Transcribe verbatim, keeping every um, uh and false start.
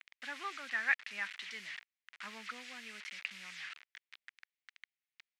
But I won't go directly after dinner. I will go while you are taking your nap.